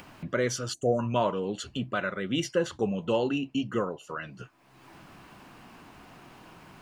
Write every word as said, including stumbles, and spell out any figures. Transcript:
Empresas Storm Models y para revistas como Dolly y Girlfriend.